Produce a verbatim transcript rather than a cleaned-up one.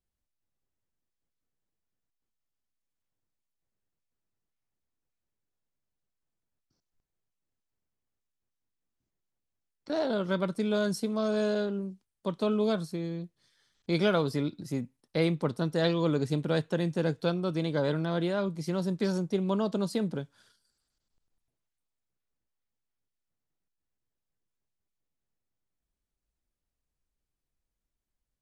Claro, repartirlo encima del, por todo el lugar, sí. Y claro, si, si es importante algo con lo que siempre va a estar interactuando, tiene que haber una variedad, porque si no se empieza a sentir monótono siempre.